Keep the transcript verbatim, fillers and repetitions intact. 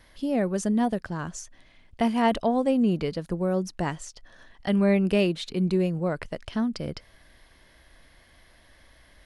Here was another class that had all they needed of the world's best, and were engaged in doing work that counted.